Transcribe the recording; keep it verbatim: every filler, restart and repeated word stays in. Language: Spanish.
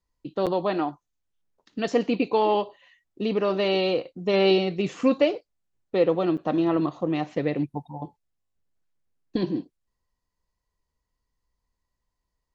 y todo, bueno, no es el típico libro de, de disfrute, pero bueno, también a lo mejor me hace ver un poco.